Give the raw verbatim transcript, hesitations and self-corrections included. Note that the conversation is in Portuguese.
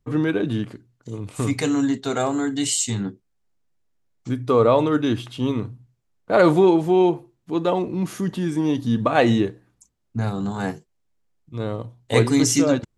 Primeira dica. Fica no litoral nordestino. Litoral nordestino. Cara, eu vou, eu vou, vou dar um, um chutezinho aqui. Bahia. Não, não é. Não, É pode continuar. conhecido